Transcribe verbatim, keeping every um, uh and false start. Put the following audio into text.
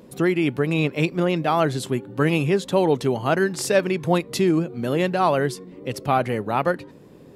three D bringing in eight million dollars this week, bringing his total to one hundred seventy point two million dollars. It's Padre Robert.